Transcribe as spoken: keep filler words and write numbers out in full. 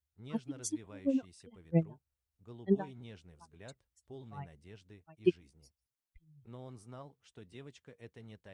нежно развивающийся по ветру, голубой нежный взгляд, полный надежды и жизни. Но он знал, что девочка — это не та